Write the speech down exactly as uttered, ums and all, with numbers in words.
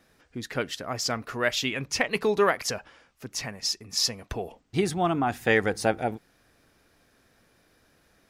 who's coached at Isam Qureshi and technical director for tennis in Singapore. He's one of my favorites. I've, I've